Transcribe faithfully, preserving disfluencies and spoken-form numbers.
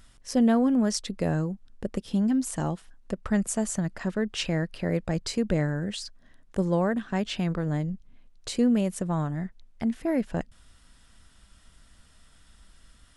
So no one was to go but the king himself, the princess in a covered chair carried by two bearers, the Lord High Chamberlain, two maids of honor, and Fairyfoot.